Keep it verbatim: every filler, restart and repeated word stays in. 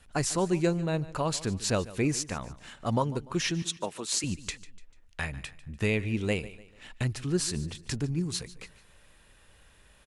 I saw the young man cast himself face down among the cushions of a seat, and there he lay and listened to the music.